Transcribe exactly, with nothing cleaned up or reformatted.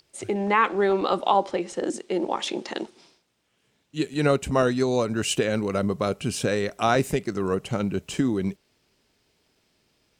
in that room of all places in Washington. You, you know, Tamara, you'll understand what I'm about to say. I think of the rotunda, too, in